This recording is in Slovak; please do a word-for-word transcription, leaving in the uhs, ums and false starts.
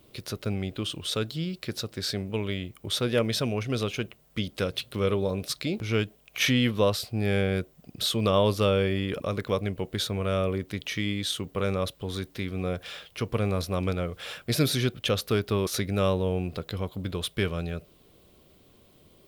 keď sa ten mýtus usadí, keď sa tie symboly usadia, my sa môžeme začať pýtať kverulantsky, že či vlastne sú naozaj adekvátnym popisom reality, či sú pre nás pozitívne, čo pre nás znamenajú. Myslím si, že často je to signálom takého akoby dospievania.